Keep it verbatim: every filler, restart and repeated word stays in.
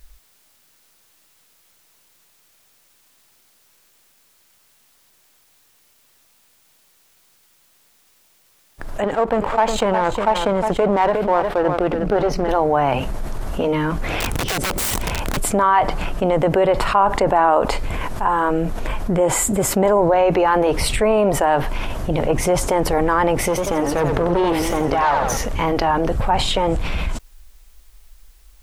An open question or a question is a good metaphor for the Buddha, Buddha's middle way, you know, because it's it's not, you know, the Buddha talked about um, this this middle way beyond the extremes of, you know, existence or non-existence or beliefs and doubts, and um, the question